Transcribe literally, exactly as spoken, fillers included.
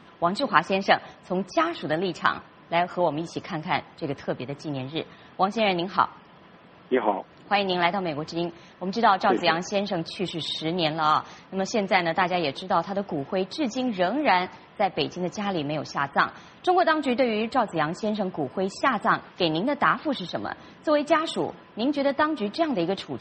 王志华先生从家属的立场来和我们一起看看这个特别的纪念日。王先生您好。你好。欢迎您来到美国之音。我们知道赵紫阳先生去世十年了啊，那么现在呢，大家也知道他的骨灰至今仍然在北京的家里没有下葬。中国当局对于赵紫阳先生骨灰下葬给您的答复是什么？作为家属，您觉得当局这样的一个处